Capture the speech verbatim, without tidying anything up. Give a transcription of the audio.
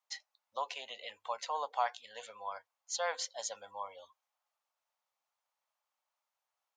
located in Portola Park in Livermore, serves as a memorial.